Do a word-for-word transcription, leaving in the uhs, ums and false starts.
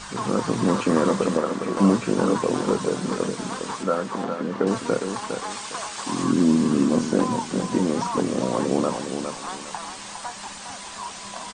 Mucho dinero para mucho dinero para dar como tiene que gustar, gustar. Y no sé, no sé, tienes como alguna, alguna